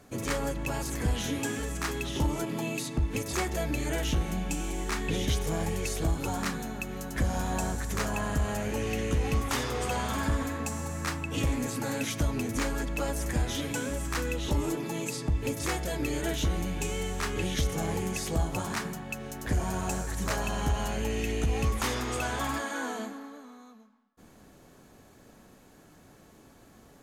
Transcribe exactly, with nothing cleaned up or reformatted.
И делать подскажи, улыбнись, ведь это миражи. Лишь твои слова, как твои дела. Я не знаю, что мне делать, подскажи, улыбнись, ведь это миражи. Лишь твои слова, как твои дела.